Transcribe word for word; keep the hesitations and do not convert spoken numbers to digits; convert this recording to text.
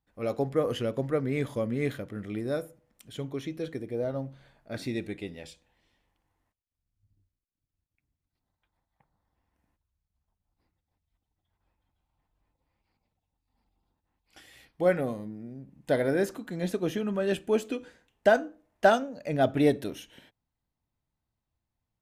O la compro, o se la compro a mi hijo, a mi hija, pero en realidad son cositas que te quedaron así de pequeñas. Bueno, mm, te agradezco que en esta ocasión no me hayas puesto tan, tan en aprietos.